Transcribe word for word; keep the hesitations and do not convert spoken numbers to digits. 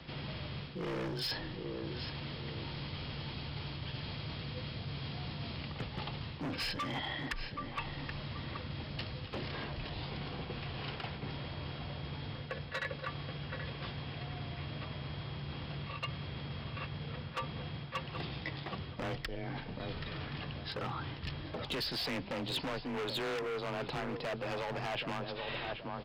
is is let's see, let's see. Right there, right there. So just the same thing, just marking where zero is on that timing tab that has all the hash marks.